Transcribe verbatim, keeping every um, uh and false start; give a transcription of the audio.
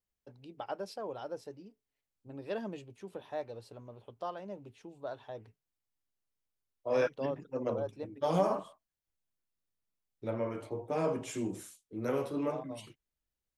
هتجيب عدسة، والعدسة دي من غيرها مش بتشوف الحاجة، بس لما بتحطها على عينك بتشوف بقى الحاجة. اه فاهم؟ يعني تقعد انت انت لما بقى تلم الفلوس. بتحطها لما بتحطها بتشوف، انما طول ما انت مش اه